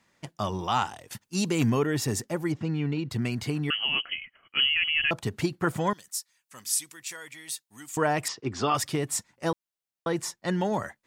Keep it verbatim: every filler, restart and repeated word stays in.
alive. eBay Motors has everything you need to maintain your up to peak performance, from superchargers, roof racks, exhaust kits, L E D lights, and more.